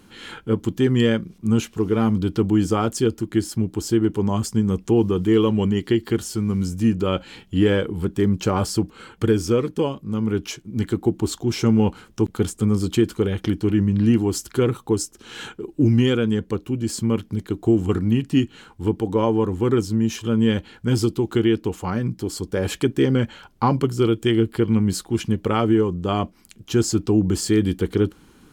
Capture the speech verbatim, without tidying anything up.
Potem je naš program detabuizacija, tukaj smo posebej ponosni na to, da delamo nekaj, kar se nam zdi, da je v tem času prezrto, namreč nekako poskušamo to, kar ste na začetku rekli, torej minljivost, krhkost, umiranje pa tudi smrt nekako vrniti v pogovor, v razmišljanje, ne zato, ker je to fajn, to so težke teme, ampak zaradi tega, ker nam izkušnje pravijo, da če se to ubesedi takrat,